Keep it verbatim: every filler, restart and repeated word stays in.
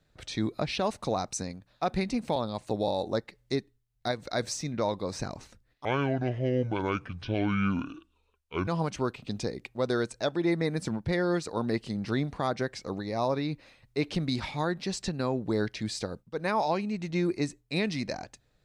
to a shelf collapsing, a painting falling off the wall. Like it, I've I've seen it all go south. I own a home, and I can tell you, I know how much work it can take. Whether it's everyday maintenance and repairs or making dream projects a reality, it can be hard just to know where to start. But now all you need to do is Angie that.